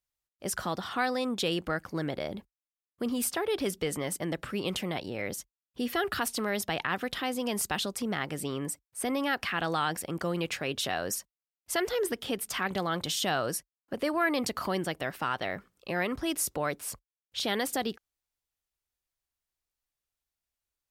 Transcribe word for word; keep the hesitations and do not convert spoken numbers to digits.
is called Harlan J. Burke Limited. When he started his business in the pre-internet years, he found customers by advertising in specialty magazines, sending out catalogs, and going to trade shows. Sometimes the kids tagged along to shows, but they weren't into coins like their father. Aaron played sports, Shanna studied